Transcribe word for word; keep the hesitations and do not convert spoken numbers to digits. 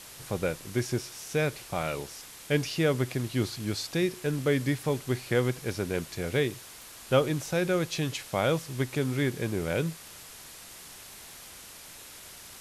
for that. This is set files. And here we can use useState, and by default we have it as an empty array. Now inside our change files we can read an event.